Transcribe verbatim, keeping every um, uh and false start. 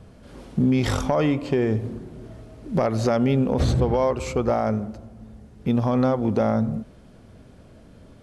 میخهایی که بر زمین استوار شدند اینها نبودند؟